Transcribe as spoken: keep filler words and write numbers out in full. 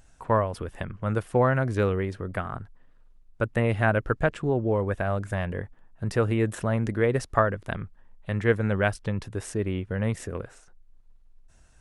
quarrels with him when the foreign auxiliaries were gone, but they had a perpetual war with Alexander until he had slain the greatest part of them and driven the rest into the city Vernacilis.